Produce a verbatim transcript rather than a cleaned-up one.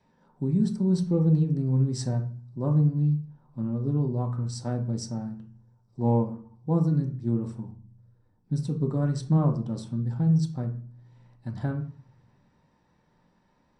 We used to whisper of an evening when we sat lovingly on our little locker side by side. Lord, wasn't it beautiful? Mister Bugatti smiled at us from behind his pipe and, hem-